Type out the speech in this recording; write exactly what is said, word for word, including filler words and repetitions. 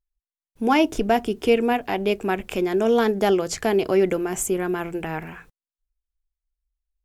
Mwai Kibaki, ker mar adek mar Kenya, noland jaloch kane oyudo masira mar ndara.